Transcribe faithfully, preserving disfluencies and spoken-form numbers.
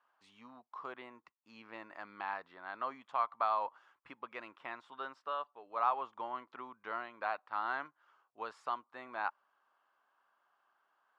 you couldn't even imagine. I know you talk about people getting canceled and stuff, but what I was going through during that time was something that